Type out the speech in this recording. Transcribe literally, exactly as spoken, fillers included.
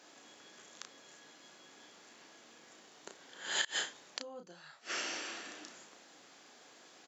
то да